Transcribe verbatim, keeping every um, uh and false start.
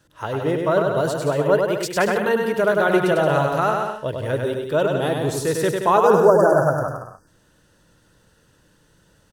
Highway पर bus driver एक stuntman की तरह गाड़ी चला रहा था और यह देखकर मैं गुस्से से पागल हुआ जा रहा था।